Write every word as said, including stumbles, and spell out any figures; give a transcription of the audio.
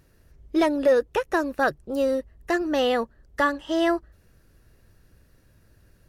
Lần lượt các con vật như con mèo, con heo,